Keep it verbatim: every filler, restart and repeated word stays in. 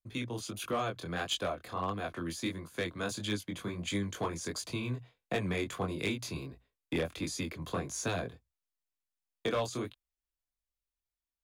People subscribed to Match dot com after receiving fake messages between June twenty sixteen and May twenty eighteen, the F T C complaint said. It also